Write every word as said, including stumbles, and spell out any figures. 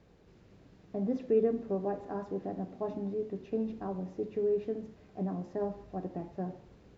and this freedom provides us with an opportunity to change our situations and ourselves for the better